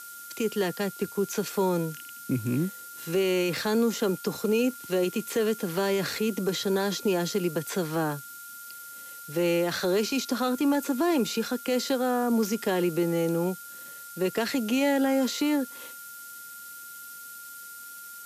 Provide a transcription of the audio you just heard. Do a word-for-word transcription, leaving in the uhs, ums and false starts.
את להקת פיקוד צפון. והכנו שם תוכנית, והייתי צוות הווה היחיד בשנה השנייה שלי בצבא. ואחרי שהשתחררתי מהצבא, המשיך הקשר המוזיקלי בינינו, וכך הגיע אליי השיר.